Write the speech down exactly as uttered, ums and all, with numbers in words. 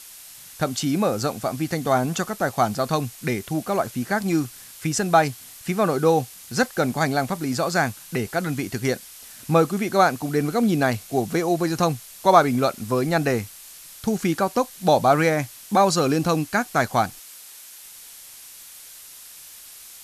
Thậm chí mở rộng phạm vi thanh toán cho các tài khoản giao thông để thu các loại phí khác như phí sân bay, phí vào nội đô, rất cần có hành lang pháp lý rõ ràng để các đơn vị thực hiện. Mời quý vị các bạn cùng đến với góc nhìn này của vê o vê Giao thông qua bài bình luận với nhan đề Thu phí cao tốc bỏ barrier, bao giờ liên thông các tài khoản.